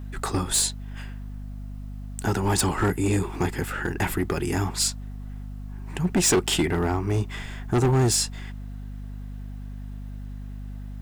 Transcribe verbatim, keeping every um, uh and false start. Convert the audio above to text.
You're close. Otherwise I'll hurt you like I've hurt everybody else. Don't be so cute around me, otherwise